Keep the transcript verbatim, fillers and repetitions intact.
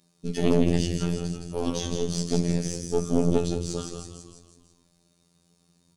Dringlich, ordnungsgemäß begründetes